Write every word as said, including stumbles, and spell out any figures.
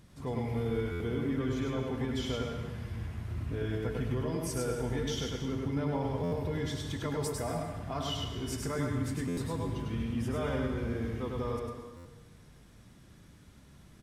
Był i rozdzielał powietrze, takie gorące powietrze, które płynęło, o, to jest ciekawostka, aż z krajów Bliskiego Wschodu, czyli Izrael, prawda,